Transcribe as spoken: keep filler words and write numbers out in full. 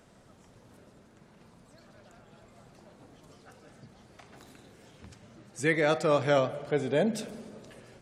Sehr geehrter Herr Präsident,